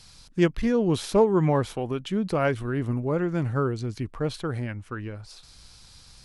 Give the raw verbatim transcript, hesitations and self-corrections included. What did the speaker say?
The appeal was so remorseful that Jude's eyes were even wetter than hers as he pressed her hand for yes.